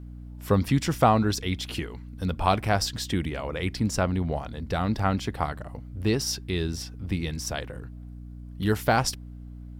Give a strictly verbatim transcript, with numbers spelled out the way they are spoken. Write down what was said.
From Future Founders H Q in the podcasting studio at eighteen seventy-one in downtown Chicago, this is The Insider. Your fast